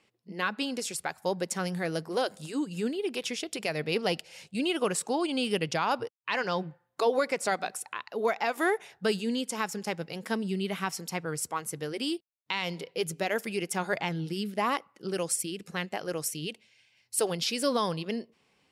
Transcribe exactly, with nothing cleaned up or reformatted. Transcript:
not being disrespectful, but telling her, look, look, you, you need to get your shit together, babe. Like, you need to go to school. You need to get a job. I don't know. Go work at Starbucks, wherever, but you need to have some type of income. You need to have some type of responsibility. And it's better for you to tell her and leave that little seed, plant that little seed. So when she's alone, even